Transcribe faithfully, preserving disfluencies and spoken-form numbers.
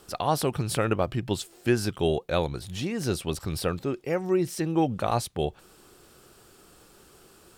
It's also concerned about people's physical elements. Jesus was concerned through every single gospel